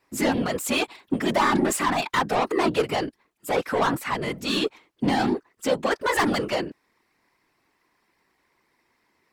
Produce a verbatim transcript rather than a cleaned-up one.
जों मोनसे गोदान मोसानाय आदब नागिरगोन जायखौ आं सानो दि नों जोबोद मोजां मोनगोन